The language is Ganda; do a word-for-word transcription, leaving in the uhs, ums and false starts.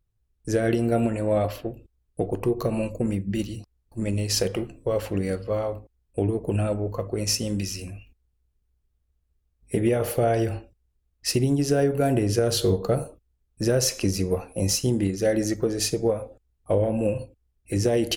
zaalingamu ne waafu okutuuka mu nkumi bbiri kkumi n'esatu waafu lwe yavaawo olw'okunaabuuka kw'ensimbi zino. Ebyafaayo. Siringi za Uganda ezaasooka zaasikizibwa ensimbi ezaali zikozesebwa awamu ezaayitibwa